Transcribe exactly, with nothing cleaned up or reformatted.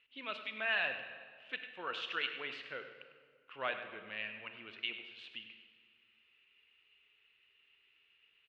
"He must be mad, fit for a strait waistcoat," cried the good man when he was able to speak.